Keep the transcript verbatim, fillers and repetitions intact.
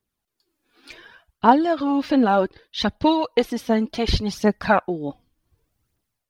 Alle rufen laut: Chapeau, es ist ein technischer K O